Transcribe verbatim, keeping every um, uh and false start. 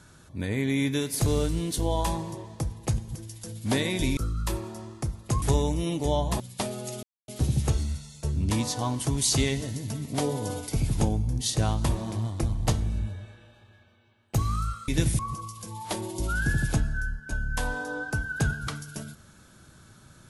美丽的村庄，美丽风光，你常出现我的梦想。你的